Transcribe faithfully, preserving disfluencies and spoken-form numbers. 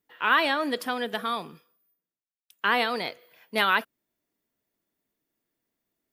I own the tone of the home. I own it. Now, I